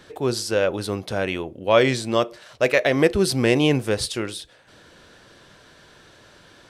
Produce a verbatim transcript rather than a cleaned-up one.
Was uh, with Ontario? Why is not like I, I met with many investors